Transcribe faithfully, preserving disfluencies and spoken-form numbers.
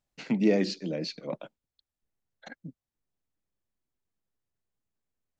دي عشق العشق بقى.